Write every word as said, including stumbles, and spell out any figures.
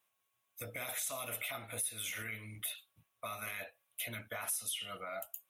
The backside of campus is ringed by the Kennebecasis River.